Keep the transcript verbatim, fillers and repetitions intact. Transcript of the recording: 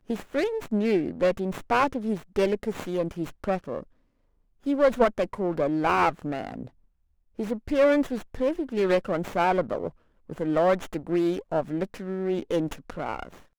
His friends knew that in spite of his delicacy and his prattle, he was what they called a live man. His appearance was perfectly reconcilable with a large degree of literary enterprise.